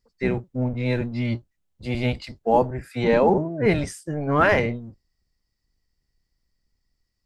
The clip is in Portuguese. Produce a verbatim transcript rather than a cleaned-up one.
ter o- com dinheiro de, de gente pobre, fiel, eles não é.